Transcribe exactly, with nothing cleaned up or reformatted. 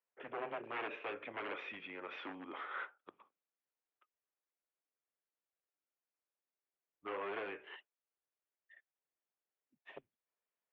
Secondo me il mare sta in prima classifica in assoluto. No, veramente.